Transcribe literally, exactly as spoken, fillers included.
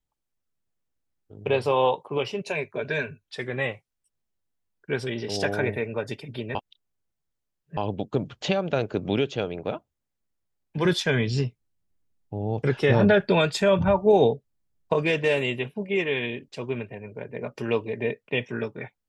음, 그래서 그걸 신청했거든, 최근에. 그래서 이제 시작하게 오. 된 거지, 계기는. 아, 뭐, 그 체험단 그 무료 체험인 거야? 무료 체험이지. 오, 그렇게 한 야, 달 동안 체험하고, 거기에 대한 이제 후기를 적으면 되는 거야, 내가 블로그에, 내, 내 블로그에.